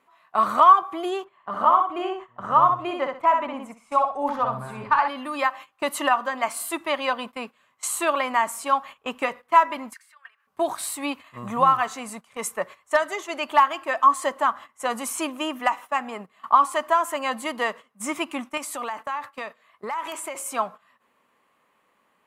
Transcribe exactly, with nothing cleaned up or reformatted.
Remplis, remplis, remplis de ta bénédiction aujourd'hui. Alléluia. Que tu leur donnes la supériorité sur les nations et que ta bénédiction les poursuit. Mm-hmm. Gloire à Jésus-Christ. Seigneur Dieu, je vais déclarer qu'en ce temps, Seigneur Dieu, s'ils vivent la famine, en ce temps, Seigneur Dieu, de difficultés sur la terre, que la récession